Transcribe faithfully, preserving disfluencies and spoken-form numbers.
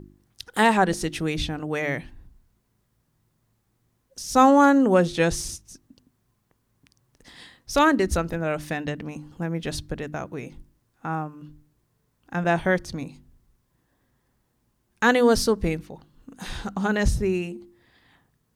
I had a situation where someone was just, someone did something that offended me. Let me just put it that way. Um, and that hurt me. And it was so painful. Honestly,